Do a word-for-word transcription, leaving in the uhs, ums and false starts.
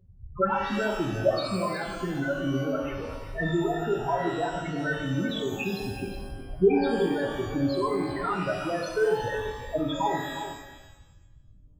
Perhaps America's best-known African-American intellectual and director of Harvard's African-American Research Institute, Gates was arrested for disorderly conduct last Thursday at his home.